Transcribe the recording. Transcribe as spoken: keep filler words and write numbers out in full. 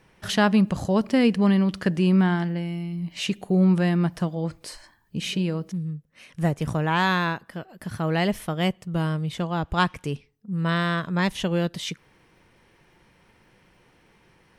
עכשיו עם פחות התבוננות קדימה לשיקום ומטרות אישיות. ואת יכולה ככה אולי לפרט במישור הפרקטי, מה, מה האפשרויות השיקום?